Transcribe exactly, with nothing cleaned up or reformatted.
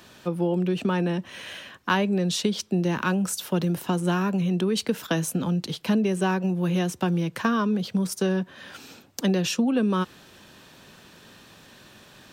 Wurm durch meine eigenen Schichten der Angst vor dem Versagen hindurchgefressen. Und ich kann dir sagen, woher es bei mir kam. Ich musste in der Schule mal